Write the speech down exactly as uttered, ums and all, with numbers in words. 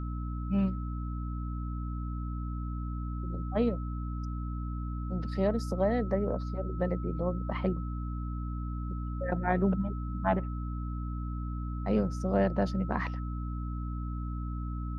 إمم. أيوه. الخيار الصغير ده يبقى الخيار البلدي اللي هو بيبقى حلو. معلومة عارف. أيوه الصغير ده عشان يبقى أحلى.